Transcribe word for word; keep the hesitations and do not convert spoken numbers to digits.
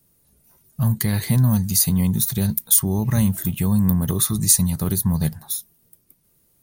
Aunque ajeno al diseño industrial, su obra influyó en numerosos diseñadores modernos.